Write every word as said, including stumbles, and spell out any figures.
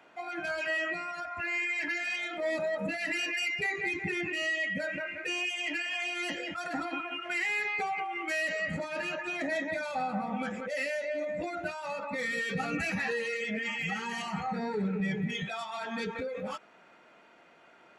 लड़े माते हैं वो जहन के कितने गंदे हैं, और हम में तुम में फर्क है क्या, हम एक खुदा के बंदे हैं। कौन बिलाल तुम्हारा